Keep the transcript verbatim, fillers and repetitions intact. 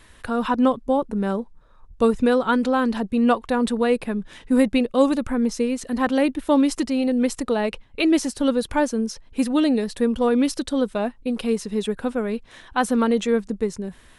Carl had not bought the mill. Both mill and land had been knocked down to Wakeham, who had been over the premises and had laid before Mister Dean and Mister Glegg, in Missus Tulliver's presence, his willingness to employ Mister Tulliver, in case of his recovery, as a manager of the business.